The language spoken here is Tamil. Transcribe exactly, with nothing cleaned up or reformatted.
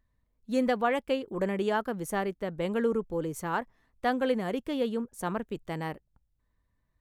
இந்த வழக்கை உடனடியாக விசாரித்த பெங்களூரு போலீசார் தங்களின் அறிக்கையையும் சமர்ப்பித்தனர்.